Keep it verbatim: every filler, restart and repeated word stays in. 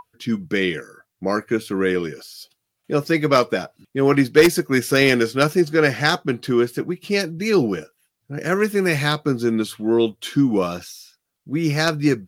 to bear, Marcus Aurelius. You know, think about that. You know, what he's basically saying is nothing's going to happen to us that we can't deal with. Everything that happens in this world to us, we have the